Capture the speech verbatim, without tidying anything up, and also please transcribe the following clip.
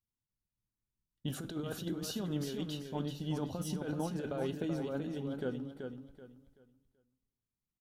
Il photographie aussi en numérique en utilisant principalement les appareils Phase One et Nikon.